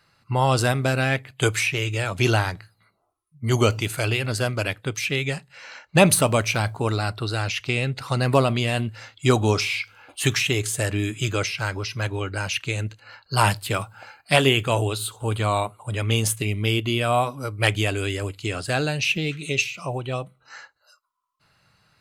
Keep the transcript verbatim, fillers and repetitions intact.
Ma az emberek többsége, a világ nyugati felén az emberek többsége nem szabadságkorlátozásként, hanem valamilyen jogos, szükségszerű, igazságos megoldásként látja. Elég ahhoz, hogy a, hogy a mainstream média megjelölje, hogy ki az ellenség, és ahogy a